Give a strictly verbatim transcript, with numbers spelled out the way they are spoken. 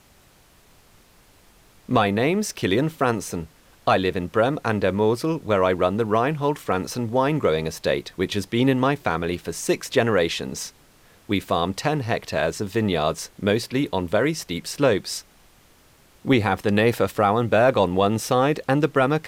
My name's Kilian Franzen. I live in Brem an der Mosel, where I run the Reinhold Franzen wine growing estate, which has been in my family for six generations. We farm ten hectares of vineyards, mostly on very steep slopes. We have the Nefer Frauenberg on one side and the Bremer